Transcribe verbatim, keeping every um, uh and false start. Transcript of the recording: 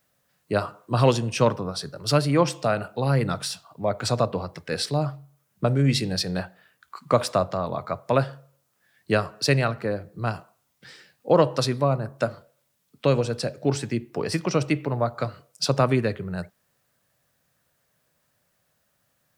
Ja mä halusin nyt shortata sitä. Mä saisin jostain lainaksi vaikka sata tuhatta Teslaa. Mä myisin ne sinne kaksisataa taalaa kappale. Ja sen jälkeen mä odottaisin vaan, että toivoisin, että se kurssi tippuu. Ja sitten kun se olisi tippunut vaikka sata viisikymmentä